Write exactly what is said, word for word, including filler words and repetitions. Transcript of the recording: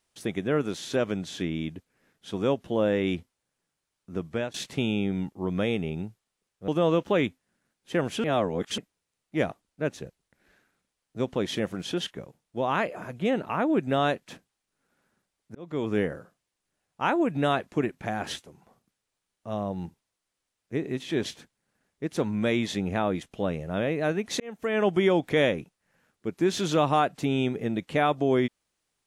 was thinking they're the seven seed, so they'll play the best team remaining. Well, no, they'll play San Francisco. Yeah, that's it. They'll play San Francisco. Well, I again, I would not. They'll go there. I would not put it past them. Um, it, it's just, it's amazing how he's playing. I I think San Fran will be okay, but this is a hot team, and the Cowboys